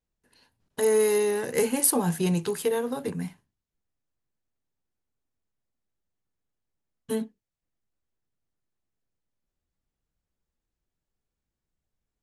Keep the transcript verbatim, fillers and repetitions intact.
Eh, es eso más bien. ¿Y tú, Gerardo? Dime. Mm,